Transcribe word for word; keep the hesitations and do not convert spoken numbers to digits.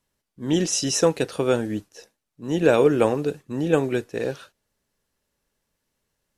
mille six cent quatre-vingt-huit. Ni la Hollande, ni l'Angleterre